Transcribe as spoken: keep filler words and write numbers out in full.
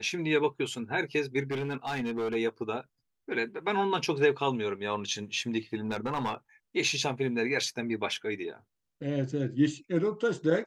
Şimdiye bakıyorsun herkes birbirinin aynı böyle yapıda. Böyle ben ondan çok zevk almıyorum ya onun için şimdiki filmlerden ama Yeşilçam filmleri gerçekten bir başkaydı ya. Evet, evet. Yeş Erol Taş da